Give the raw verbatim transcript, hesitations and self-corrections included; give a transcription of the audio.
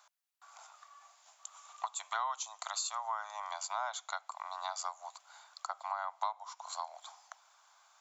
У тебя очень красивое имя, знаешь, как меня зовут, как мою бабушку зовут?